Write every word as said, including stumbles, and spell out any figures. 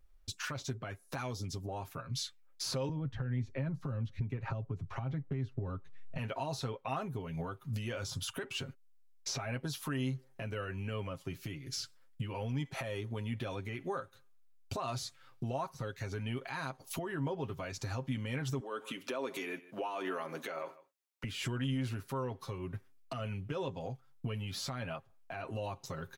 is trusted by thousands of law firms. Solo attorneys and firms can get help with the project-based work and also ongoing work via a subscription. Sign up is free and there are no monthly fees. You only pay when you delegate work. Plus, LawClerk has a new app for your mobile device to help you manage the work you've delegated while you're on the go. Be sure to use referral code UNBILLABLE when you sign up at LawClerk